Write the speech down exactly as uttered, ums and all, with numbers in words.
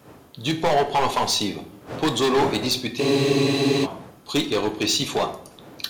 Dupont reprend l'offensive. Pozzolo est disputé, pris et repris six fois.